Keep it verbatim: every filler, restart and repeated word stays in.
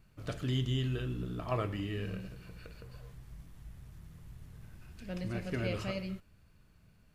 التقليدي العربي غنيتها فتحي خيري.